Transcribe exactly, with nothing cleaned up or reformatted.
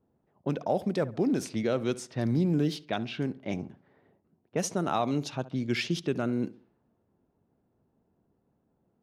Und auch mit der Bundesliga wird es terminlich ganz schön eng. Gestern Abend hat die Geschichte dann